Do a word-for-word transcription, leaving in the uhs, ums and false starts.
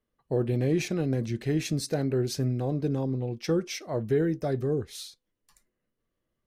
Ordination and education standards in non-denominational church are very diverse.